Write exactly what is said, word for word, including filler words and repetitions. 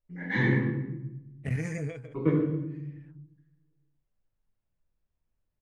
ね。